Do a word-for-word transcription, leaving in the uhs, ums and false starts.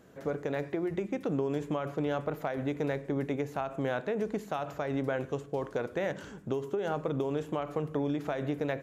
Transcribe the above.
Network connectivity की, तो दोनों स्मार्टफोन यहाँ पर फाइव जी कनेक्टिविटी के साथ में आते हैं जो कि सात फाइव जी बैंड को सपोर्ट करते हैं। दोस्तों यहाँ पर दोनों smartphone truly five G connect